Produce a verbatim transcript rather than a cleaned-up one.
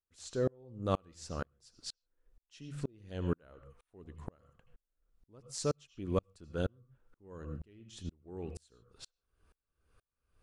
sterile, naughty sciences, chiefly hammered out for the crowd. Let such be left to them who are engaged in world service.